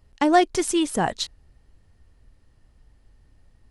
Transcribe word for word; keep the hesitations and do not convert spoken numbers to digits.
I like to see such.